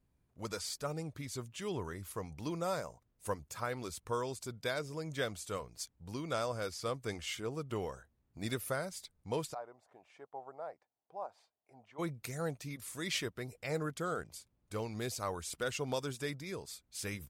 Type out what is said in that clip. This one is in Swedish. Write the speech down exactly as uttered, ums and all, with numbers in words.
With a stunning piece of jewelry from Blue Nile. From timeless pearls to dazzling gemstones, Blue Nile has something she'll adore. Need it fast? Most items can ship overnight. Plus, enjoy guaranteed free shipping and returns. Don't miss our special Mother's Day deals. Save